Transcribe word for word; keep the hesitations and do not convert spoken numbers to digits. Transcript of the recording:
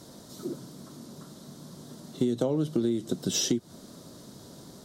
He had always believed that the sheep